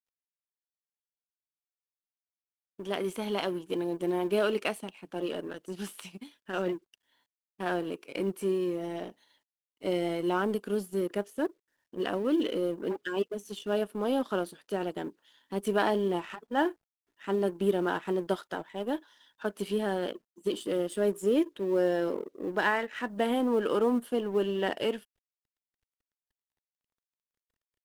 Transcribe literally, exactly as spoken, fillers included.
لأ دي سهلة أوي، ده أنا ده أنا جاية أقول لِك أسهل ح طريقة دلوقتي بُصّي هاقول لِك، هاقول لِك أنتِ آآ لو عندِك رُز كبسة الأول آآ نقعيه بس شوية في مَيّة وخلاص وحطيه على جنب، هاتي بقى الحلة، حلة كبيرة بقى حلة ضغط أو حاجة، حطي فيها ز ش شوية زيت و وبقى الحبّهان والقرنفل والقرف